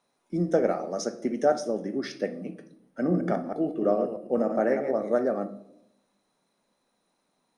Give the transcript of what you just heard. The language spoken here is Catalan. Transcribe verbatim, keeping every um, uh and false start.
Integrar les activitats del dibuix tècnic en un camp cultural on aparegui la rellevància.